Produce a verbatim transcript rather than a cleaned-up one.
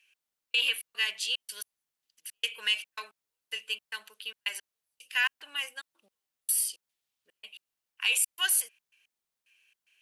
bem refogadinho, se você vê como é que tá o gosto, ele tem que estar um pouquinho mais adocicado, mas não doce, né? Aí se você